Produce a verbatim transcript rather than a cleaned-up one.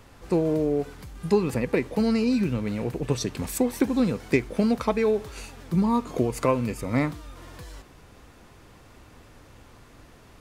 とどうですかね、やっぱりこのねイーグルの上に落としていきます。そうすることによってこの壁をうまくこう使うんですよね。